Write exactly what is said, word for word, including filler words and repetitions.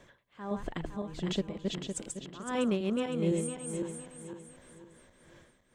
Health and relationship images. My name is